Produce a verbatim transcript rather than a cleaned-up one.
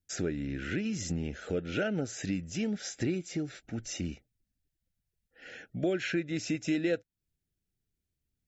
В своей жизни Ходжа Насреддин встретил в пути. Больше десяти лет